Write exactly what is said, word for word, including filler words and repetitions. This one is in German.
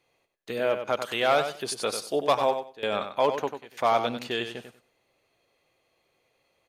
Der Patriarch ist das Oberhaupt der autokephalen Kirche.